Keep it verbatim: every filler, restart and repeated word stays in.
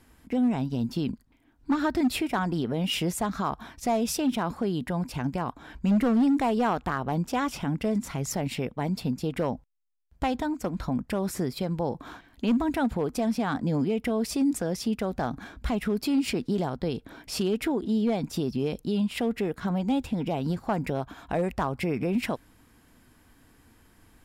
仍然严峻。曼哈顿区长李文十三号在线上会议中强调，民众应该要打完加强针才算是完全接种。拜登总统周四宣布，联邦政府将向纽约州、新泽西州等派出军事医疗队，协助医院解决因收治 COVID 十九 染疫患者而导致人手